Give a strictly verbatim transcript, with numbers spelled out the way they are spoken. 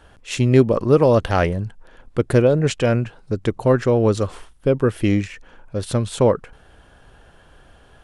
She knew but little Italian, but could understand that the cordial was a febrifuge of some sort.